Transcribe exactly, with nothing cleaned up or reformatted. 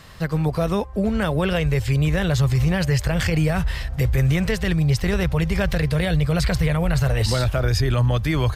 Se ha convocado una huelga indefinida en las oficinas de extranjería dependientes del Ministerio de Política Territorial. Nicolás Castellano, buenas tardes. Buenas tardes, sí. Los motivos